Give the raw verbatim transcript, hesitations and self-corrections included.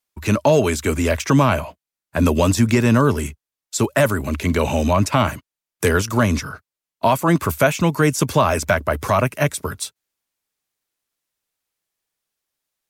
can always go the extra mile, and the ones who get in early so everyone can go home on time. There's Grainger, offering professional-grade supplies backed by product experts.